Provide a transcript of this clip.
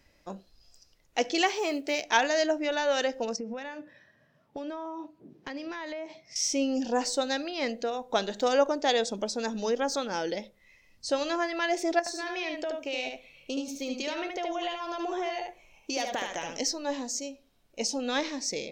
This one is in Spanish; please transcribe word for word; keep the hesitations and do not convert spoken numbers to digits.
Aquí la gente habla de los violadores como si fueran unos animales sin razonamiento, cuando es todo lo contrario, son personas muy razonables. Son unos animales sin razonamiento que instintivamente huelen a una mujer y atacan. Eso no es así. Eso no es así.